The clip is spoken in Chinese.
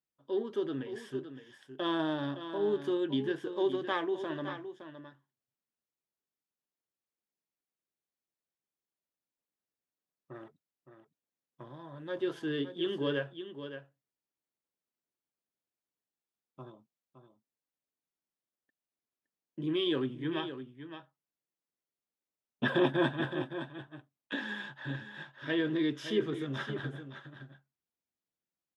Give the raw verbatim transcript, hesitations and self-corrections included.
欧洲的美食，呃，欧洲，你这是欧洲大陆上的吗？嗯嗯，哦，那就是英国的，英国的。哦哦，里面有鱼吗？有鱼吗？还有那个 chips 是吗？